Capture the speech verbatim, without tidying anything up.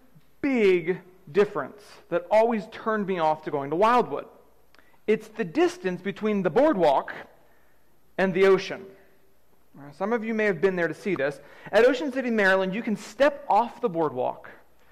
big difference that always turned me off to going to Wildwood. It's the distance between the boardwalk and the ocean. Some of you may have been there to see this. At Ocean City, Maryland, you can step off the boardwalk